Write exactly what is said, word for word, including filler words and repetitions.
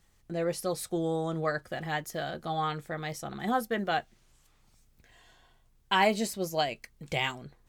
there was still school and work that had to go on for my son and my husband, but I just was like down.